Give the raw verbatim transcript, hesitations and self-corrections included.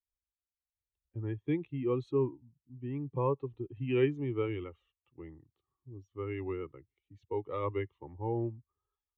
And I think he also being part of the he raised me very left winged. It was very weird. Like he spoke Arabic from home.